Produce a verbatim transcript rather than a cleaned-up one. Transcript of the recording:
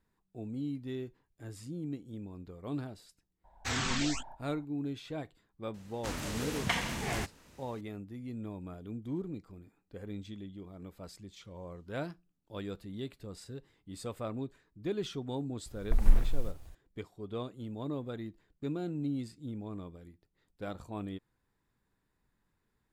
امید عظیم ایمانداران هست. این امید هر گونه شک و واهمه رو از آینده نامعلوم دور میکنه. در انجیل یوحنا فصل چهارده آیات یک تا سه عیسی فرمود دل شما مضطرب نشود، به خدا ایمان آورید، به من نیز ایمان آورید. در خانه